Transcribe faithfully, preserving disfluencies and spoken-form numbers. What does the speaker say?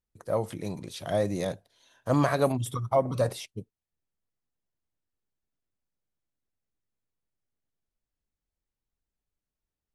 او في الانجليش عادي يعني. اهم حاجه المصطلحات بتاعت الشغل.